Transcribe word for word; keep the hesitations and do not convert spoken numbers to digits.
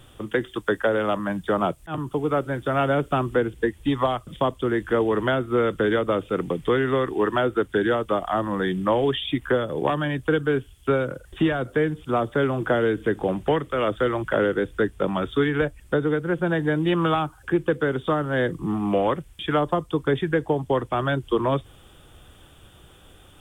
contextul pe care l-am menționat. Am făcut atenționarea asta în perspectiva faptului că urmează perioada sărbătorilor, urmează perioada anului nou și că oamenii trebuie să fie atenți la felul în care se comportă, la felul în care respectă măsurile, pentru că trebuie să ne gândim la câte persoane mor și la faptul că și de comportamentul nostru